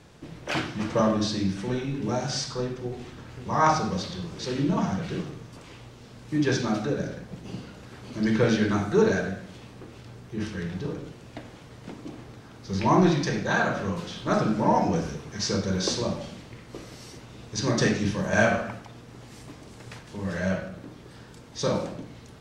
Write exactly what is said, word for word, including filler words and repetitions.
You probably see Flea, Les, Claypool, lots of us do it. So you know how to do it. You're just not good at it. And because you're not good at it, you're afraid to do it. So as long as you take that approach, nothing wrong with it, except that it's slow. It's going to take you forever. Forever. So,